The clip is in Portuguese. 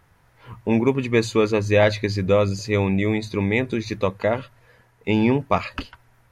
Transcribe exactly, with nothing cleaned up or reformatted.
Um grupo de pessoas asiáticas idosas reuniu instrumentos de tocar em um parque.